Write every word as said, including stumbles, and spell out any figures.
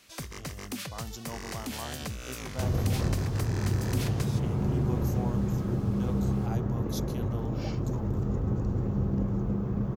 in Barnes and Noble online, in paperback form, in ebook form through Nook, iBooks, Kindle, and Kobo.